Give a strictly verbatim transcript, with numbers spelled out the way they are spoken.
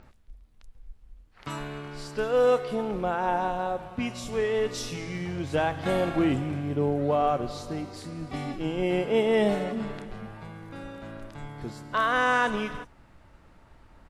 Stuck in my beach sweat shoes, I can't wait a while to stay to the end, 'cause I need